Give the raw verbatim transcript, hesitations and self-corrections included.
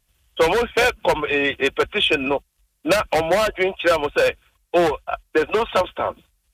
So we said come a, a petition no. Now on more drink chair say, oh, there's no substance.